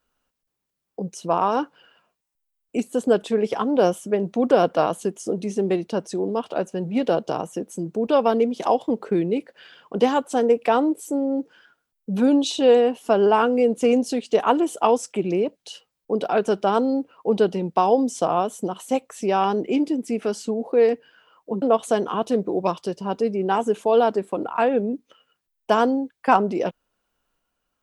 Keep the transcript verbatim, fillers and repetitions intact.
Und zwar ist das natürlich anders, wenn Buddha da sitzt und diese Meditation macht, als wenn wir da da sitzen. Buddha war nämlich auch 'n König und der hat seine ganzen Wünsche, Verlangen, Sehnsüchte, alles ausgelebt. Und als er dann unter dem Baum saß, nach sechs Jahren intensiver Suche und noch seinen Atem beobachtet hatte, die Nase voll hatte von allem, dann kam die Er